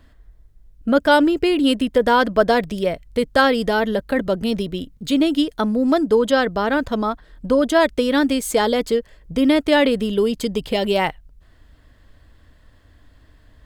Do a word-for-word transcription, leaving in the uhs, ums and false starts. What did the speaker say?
मकामी भेड़ियें दी तदाद बधा'रदी ऐ ते धारीदार लक्कड़बग्घें दी बी, जि'नें गी अमूमन दो ज्हार बारां थमां दो ज्हार तेरां दे स्यालै च दिनै ध्याड़े दी लोई च दिक्खेआ गेआ ऐ।